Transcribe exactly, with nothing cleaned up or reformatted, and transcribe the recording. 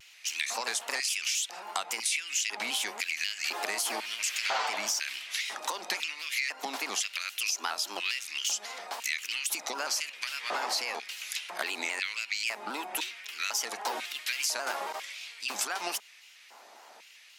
Mejores precios, atención, servicio, calidad y precio nos caracterizan. Con tecnología punta y los aparatos más modernos. Diagnóstico láser para balanceo. Alineadora vía Bluetooth, láser computarizada. Inflamos